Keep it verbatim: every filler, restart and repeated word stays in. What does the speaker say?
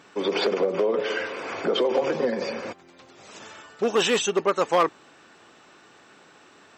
os observadores da sua conveniência. O registro da plataforma